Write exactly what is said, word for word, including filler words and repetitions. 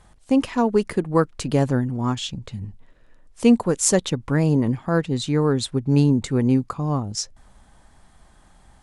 Think how we could work together in Washington. Think what such a brain and heart as yours would mean to a new cause.